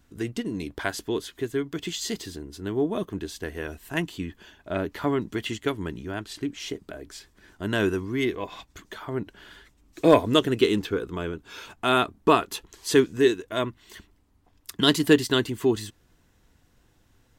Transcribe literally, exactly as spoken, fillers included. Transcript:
they didn't need passports because they were British citizens and they were welcome to stay here. Thank you, uh, current British government, you absolute shitbags. I know, the real oh, current... Oh, I'm not going to get into it at the moment. Uh, but, so the um, nineteen thirties, nineteen forties